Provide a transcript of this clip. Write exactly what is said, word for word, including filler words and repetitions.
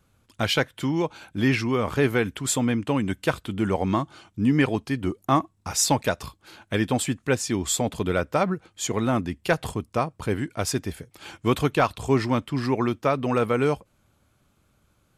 À chaque tour, les joueurs révèlent tous en même temps une carte de leur main numérotée de un à cent quatre. Elle est ensuite placée au centre de la table sur l'un des quatre tas prévus à cet effet. Votre carte rejoint toujours le tas dont la valeur